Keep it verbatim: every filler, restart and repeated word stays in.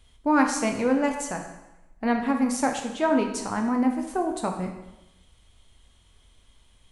Why, I sent you a letter, and I'm having such a jolly time I never thought of it.